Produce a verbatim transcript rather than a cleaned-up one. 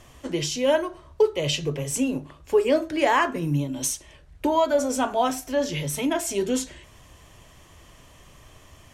Deste ano, o teste do pezinho foi ampliado em Minas. Todas as amostras de recém-nascidos